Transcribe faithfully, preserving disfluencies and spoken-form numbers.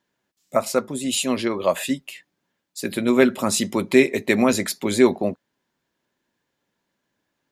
Par sa position géographique, cette nouvelle principauté était moins exposée aux conquêtes.